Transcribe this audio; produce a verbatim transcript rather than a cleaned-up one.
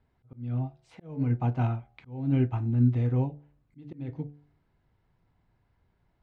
며 세움을 받아 교훈을 받는 대로 믿음의 국